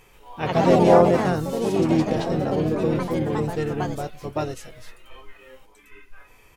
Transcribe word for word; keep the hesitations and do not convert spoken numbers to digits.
Akademia honetan, zuri ikasten lagunduko dizu lurrunkeriren bat topa dezakezu.